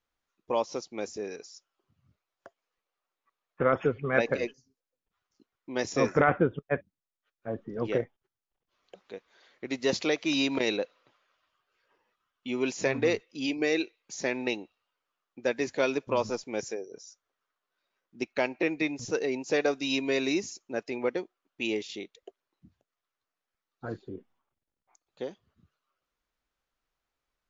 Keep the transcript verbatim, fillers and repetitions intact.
process messages. Process method. Like message. Oh, process method. I see. Okay. Yeah. Okay. It is just like an email. You will send mm-hmm. a email sending. That is called the process mm-hmm. messages. The content ins inside of the email is nothing but a P A sheet. I see. Okay.